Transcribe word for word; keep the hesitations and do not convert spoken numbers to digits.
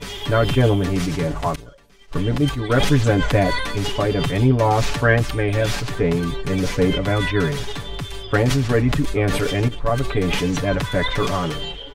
Now, gentlemen, he began haughtily, permit me to represent that, in spite of any loss France may have sustained in the fate of Algeria, France is ready to answer any provocation that affects her honor.